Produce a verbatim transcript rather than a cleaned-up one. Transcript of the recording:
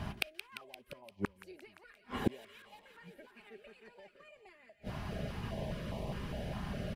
My wife called you. You did right. Yeah. Everybody's looking at me like, wait a minute.